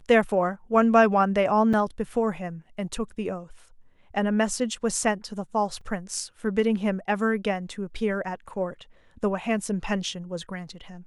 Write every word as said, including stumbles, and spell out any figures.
Therefore, one by one they all knelt before him and took the oath, and a message was sent to the false prince, forbidding him ever again to appear at court, though a handsome pension was granted him.